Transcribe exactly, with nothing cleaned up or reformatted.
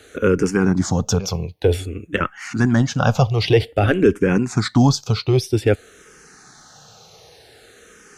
Äh, das wäre dann die Fortsetzung dessen, ja. Wenn Menschen einfach nur schlecht behandelt werden, verstoßt, verstößt es ja